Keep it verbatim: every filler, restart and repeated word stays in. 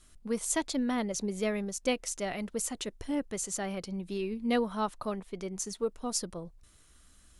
With such a man as Miserrimus Dexter, and with such a purpose as I had in view, no half-confidences were possible.